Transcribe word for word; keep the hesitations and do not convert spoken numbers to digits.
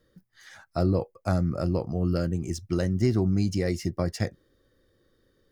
a lot um, a lot more learning is blended or mediated by tech.